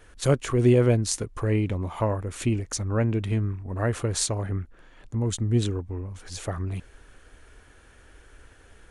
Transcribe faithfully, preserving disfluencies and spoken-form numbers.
Such were the events that preyed on the heart of Felix and rendered him, when I first saw him, the most miserable of his family.